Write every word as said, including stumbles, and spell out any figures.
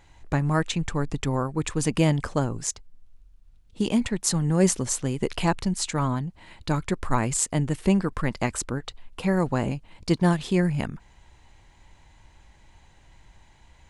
by marching toward the door, which was again closed. He entered so noiselessly that Captain Strawn, Doctor Price, and the fingerprint expert, Carraway, did not hear him.